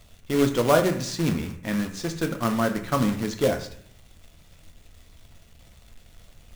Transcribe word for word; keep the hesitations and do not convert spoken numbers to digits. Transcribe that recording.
He was delighted to see me and insisted on my becoming his guest.